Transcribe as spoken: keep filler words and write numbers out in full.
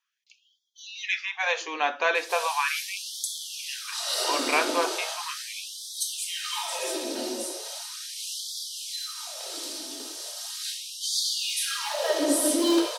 El municipio de su natal estado Bahrein, honrando así su